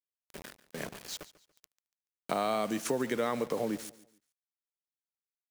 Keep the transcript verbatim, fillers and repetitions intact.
families. Uh, before we get on with the Holy